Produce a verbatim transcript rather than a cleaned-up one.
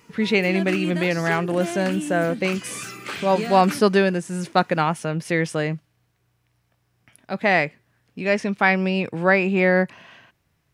appreciate anybody even being around to listen. So thanks. Well, yeah. While I'm still doing this, this is fucking awesome. Seriously. Okay. You guys can find me right here